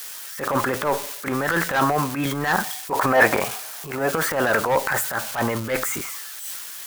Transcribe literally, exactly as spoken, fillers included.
Se completó primero el tramo Vilna-Ukmergė y luego se alargó hasta Panevėžys.